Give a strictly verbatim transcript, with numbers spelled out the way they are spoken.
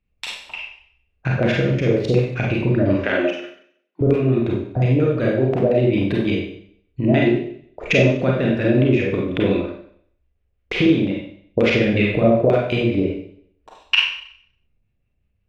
Akashongonkyo ak'ikumi na musanju. Buri muntu aine obugaro bw'okubara ebintu bye, nari kukiraho kukwatanisa n'ondiijo kubitunga. Tihaine oshemereire kwakwa ebye.